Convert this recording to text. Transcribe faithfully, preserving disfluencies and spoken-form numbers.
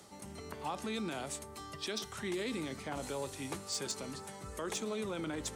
Oddly enough, just creating accountability systems virtually eliminates